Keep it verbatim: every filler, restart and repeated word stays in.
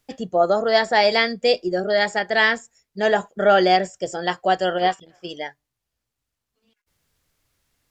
Es tipo dos ruedas adelante y dos ruedas atrás, no los rollers, que son las cuatro ruedas en fila.